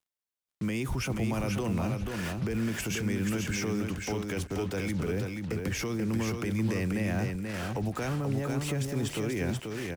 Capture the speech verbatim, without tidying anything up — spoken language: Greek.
Με ήχους από Μαραντόνα, μπαίνουμε και στο σημερινό επεισόδιο του podcast Pelota Libre, επεισόδιο νούμερο πενήντα εννέα, όπου κάνουμε μια γροθιά στην ιστορία